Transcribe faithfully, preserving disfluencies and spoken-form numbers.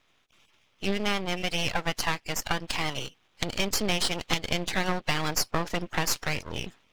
Unanimity of attack is uncanny. An intonation and internal balance both impress greatly.